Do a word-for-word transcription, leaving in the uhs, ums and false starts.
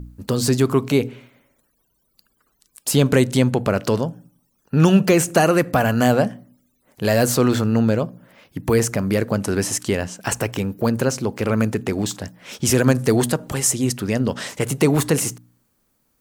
Entonces yo creo que siempre hay tiempo para todo. Nunca es tarde para nada. La edad solo es un número y puedes cambiar cuantas veces quieras hasta que encuentras lo que realmente te gusta. Y si realmente te gusta, puedes seguir estudiando. Si a ti te gusta el sistema